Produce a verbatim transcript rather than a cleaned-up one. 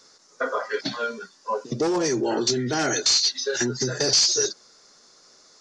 The boy was embarrassed and confessed it.